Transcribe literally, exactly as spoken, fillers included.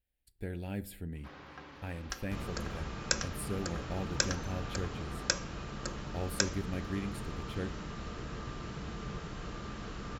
their lives for me. I am thankful to them, and so are all the Gentile churches. Also give my greetings to the church